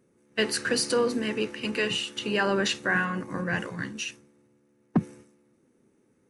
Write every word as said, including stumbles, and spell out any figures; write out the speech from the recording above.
Its crystals may be pinkish to yellowish brown or red-orange.